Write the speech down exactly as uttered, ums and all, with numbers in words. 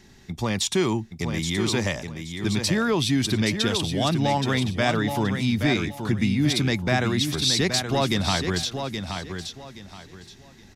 plants too in the years ahead. The materials used to make just one long-range battery for an E V could be used to make batteries for six plug-in hybrids